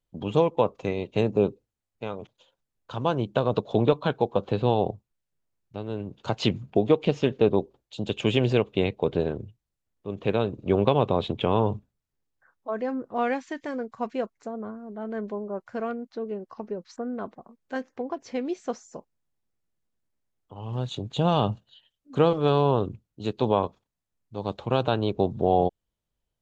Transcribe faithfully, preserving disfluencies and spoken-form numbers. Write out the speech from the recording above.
무서울 것 같아. 걔네들 그냥 가만히 있다가도 공격할 것 같아서 나는 같이 목욕했을 때도 진짜 조심스럽게 했거든. 넌 대단 용감하다, 진짜. 어렴, 어렸을 때는 겁이 없잖아. 나는 뭔가 그런 쪽엔 겁이 없었나 봐. 나 뭔가 재밌었어. 아, 진짜? 그러면 이제 또 막 너가 돌아다니고 뭐